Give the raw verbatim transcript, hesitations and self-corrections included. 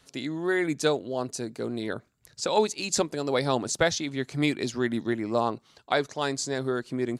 that you really don't want to go near. So always eat something on the way home, especially if your commute is really, really long. I have clients now who are commuting